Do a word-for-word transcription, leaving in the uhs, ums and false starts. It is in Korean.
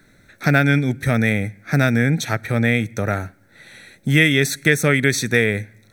하나는 우편에 하나는 좌편에 있더라. 이에 예수께서 이르시되